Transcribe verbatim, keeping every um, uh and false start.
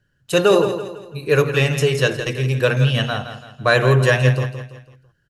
चलो एरोप्लेन से ही चलते हैं क्योंकि गर्मी है ना, बाय रोड जाएंगे तो